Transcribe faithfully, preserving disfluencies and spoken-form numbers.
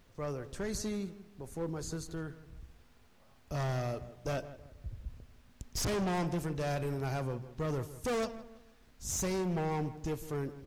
brother Tracy before my sister. Uh, that same mom, different dad, and then I have a brother Philip, same mom, different